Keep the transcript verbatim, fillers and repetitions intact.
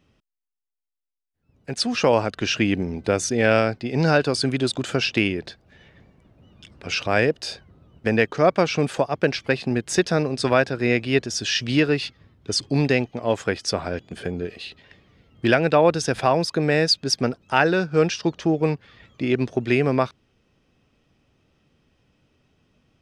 Ein Zuschauer hat geschrieben, dass er die Inhalte aus den Videos gut versteht. Aber schreibt, wenn der Körper schon vorab entsprechend mit Zittern und so weiter reagiert, ist es schwierig, das Umdenken aufrechtzuerhalten, finde ich. Wie lange dauert es erfahrungsgemäß, bis man alle Hirnstrukturen, die eben Probleme machen,